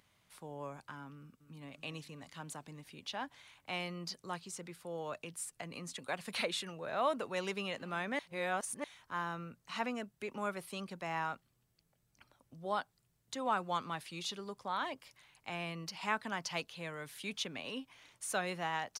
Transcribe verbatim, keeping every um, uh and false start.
for um, you know, anything that comes up in the future. And like you said before, it's an instant gratification world that we're living in at the moment. Um, having a bit more of a think about what do I want my future to look like, and how can I take care of future me so that